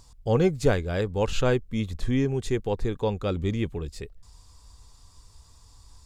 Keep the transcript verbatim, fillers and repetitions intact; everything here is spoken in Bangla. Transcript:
অনেক জায়গায় বর্ষায় পিচ ধুয়ে মুছে পথের কঙ্কাল বেরিয়ে পড়েছে